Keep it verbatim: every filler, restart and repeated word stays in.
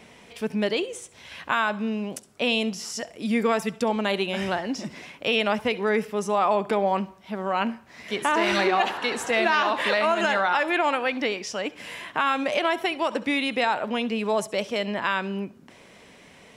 with middies, um, and you guys were dominating England, and I think Ruth was like, oh, go on, have a run. Get Stanley uh, off, get Stanley nah, off, Langman, you're up. I went on at Wingdee, actually. Um, and I think what the beauty about Wingdee was back in um,